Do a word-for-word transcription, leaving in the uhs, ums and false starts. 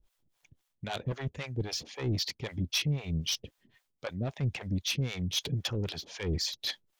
Not everything that is faced can be changed, but nothing can be changed until it is faced.